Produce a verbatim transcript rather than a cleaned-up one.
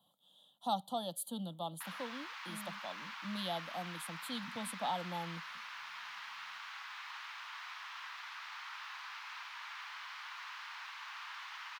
Hötorgets tunnelbanestation i Stockholm med en liksom tygpåse på armen.